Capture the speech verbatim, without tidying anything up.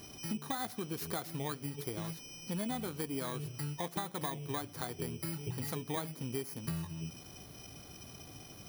In class we'll discuss more details, and in other videos I'll talk about blood typing and some blood conditions.